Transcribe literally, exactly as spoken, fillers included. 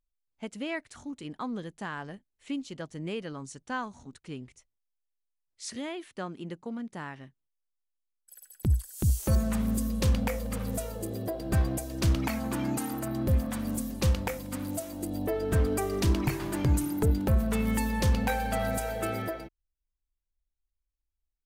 Het werkt goed in andere talen, vind je dat de Nederlandse taal goed klinkt? Schrijf dan in de commentaren.